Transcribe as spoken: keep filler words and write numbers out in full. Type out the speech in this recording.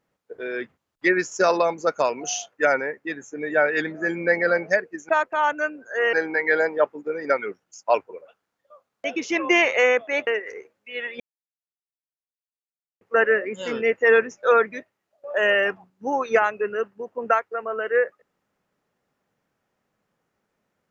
Eee, gerisi Allah'ımıza kalmış. Yani gerisini yani elimiz elinden gelen herkesin P K K'nın e, elinden gelen yapıldığına inanıyoruz biz halk olarak. Peki şimdi e, pek bir isimli evet. terörist örgüt e, bu yangını, bu kundaklamaları